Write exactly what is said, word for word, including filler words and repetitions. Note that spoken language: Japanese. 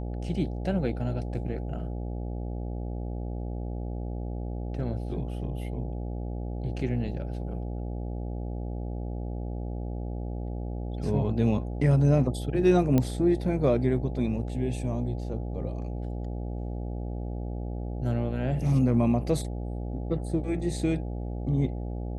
きり行ったのが行かなかったくらいかな。でも、そうそうそう。いけるね、じゃあ、それは。そう、でも、いや、で、なんか、それで、なんかもう数字とにかく上げることにモチベーション上げてたから。なるほどね。なんだろう、まあ、また、数字数に